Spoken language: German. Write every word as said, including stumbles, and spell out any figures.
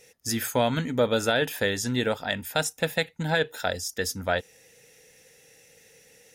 Sie formen über Basaltfelsen jedoch einen fast perfekten Halbkreis, dessen Weite